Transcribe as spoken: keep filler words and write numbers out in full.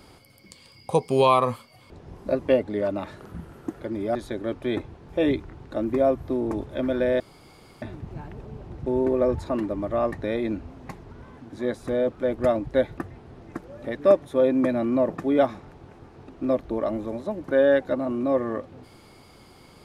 Kopuar dal pek liana kania secretary hey kandial tu M L A ulal chanda maral te in jese playground te hey top so in men an nor puya nor tur ang zong zong te kanan nor